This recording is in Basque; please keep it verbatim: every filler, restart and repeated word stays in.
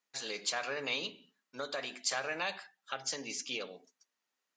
Ikasle txarrenei notarik txarrenak jartzen dizkiegu.